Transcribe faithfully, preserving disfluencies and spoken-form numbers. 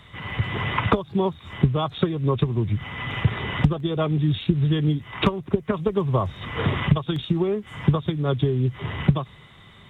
Kosmos zawsze jednoczył ludzi. Zabieram dziś z ziemi cząstkę każdego z was. Waszej siły, waszej nadziei, was